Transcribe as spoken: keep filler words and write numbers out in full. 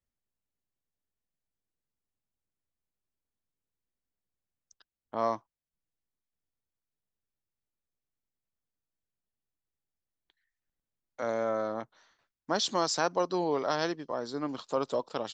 اه. آه، ماشي. ما ساعات برضو الاهالي بيبقوا عايزينهم يختلطوا اكتر